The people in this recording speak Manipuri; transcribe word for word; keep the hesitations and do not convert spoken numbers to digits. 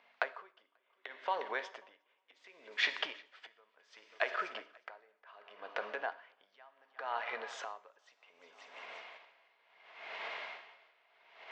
ꯑꯩꯈꯣꯏꯒꯤ ꯏꯝꯐꯥꯜ ꯋꯦꯁꯇꯗꯤ ꯏꯁꯤꯡ ꯅꯨꯡꯁꯤꯠꯀꯤ ꯐꯤꯚꯝ ꯑꯁꯤ ꯑꯩꯈꯣꯏꯒꯤ ꯀꯥꯂꯦꯟ ꯊꯥꯒꯤ ꯃꯇꯝꯗꯅ ꯌꯥꯝꯅ ꯀꯥ ꯍꯦꯟꯅ ꯁꯥꯕ ꯑꯁꯤ ꯊꯦꯡꯅꯩ꯫